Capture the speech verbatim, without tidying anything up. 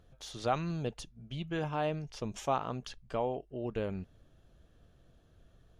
Zusammen mit Biebelheim zum Pfarramt Gau-Odem.